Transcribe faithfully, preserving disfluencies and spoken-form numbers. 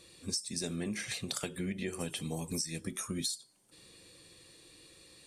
ist dieser menschlichen Tragödie heute Morgen sehr begrüßt.